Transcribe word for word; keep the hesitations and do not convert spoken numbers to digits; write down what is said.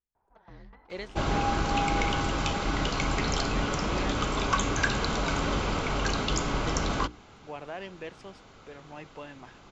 Eres la guardar en versos, pero no hay poema.